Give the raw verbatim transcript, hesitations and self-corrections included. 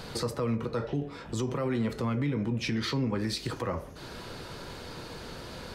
Составлен протокол за управление автомобилем, будучи лишенным водительских прав.